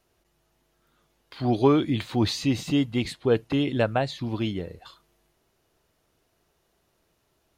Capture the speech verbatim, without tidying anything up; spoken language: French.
Pour eux, il faut cesser d'exploiter la masse ouvrière.